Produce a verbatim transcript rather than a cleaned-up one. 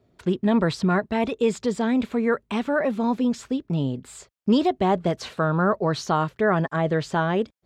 Sleep Number Smart Bed is designed for your ever-evolving sleep needs. Need a bed that's firmer or softer on either side?